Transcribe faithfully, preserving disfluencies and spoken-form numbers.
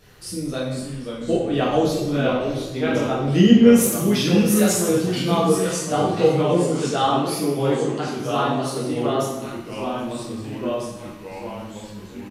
Sein, sein oh, ja, aus, äh, aus, die ganze Zeit Limes, wo ich uns erstmal gefunden habe, da auch doch noch gute Damen, so Kontakt sein, was du warst, was du warst.